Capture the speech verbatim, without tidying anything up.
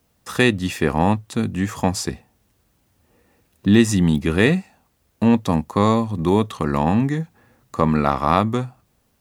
très différente du français. Les immigrés ont encore d'autres langues, comme l'arabe